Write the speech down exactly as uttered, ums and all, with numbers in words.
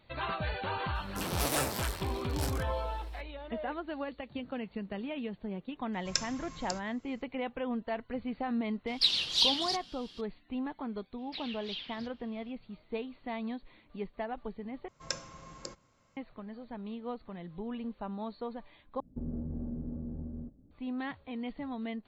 Estamos de vuelta aquí en Conexión Thalía y yo estoy aquí con Alejandro Chavante. Yo te quería preguntar precisamente cómo era tu autoestima cuando tú, cuando Alejandro tenía dieciséis años y estaba pues en ese, con esos amigos, con el bullying famoso, o sea, ¿cómo en ese momento